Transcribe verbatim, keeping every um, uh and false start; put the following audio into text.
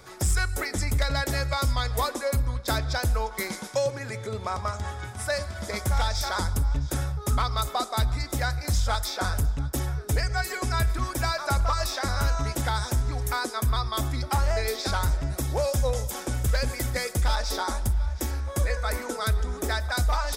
Say pretty girl, I never mind what them do, cha-cha no eh. Oh me little mama, say take caution. Mama, papa give ya instruction. Never you gonna do that a passion, because you are a mama fi a nation. Whoa, oh, baby take caution. Never you gonna do that a passion.